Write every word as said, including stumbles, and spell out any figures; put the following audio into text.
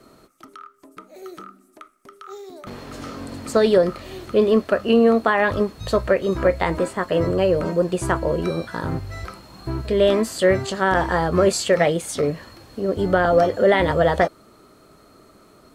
So, yun. Yun, yun yung parang super importante sa akin ngayon. Buntis ako, yung um, cleanser, tsaka uh, moisturizer. Yung iba, wala, wala na, wala tayo.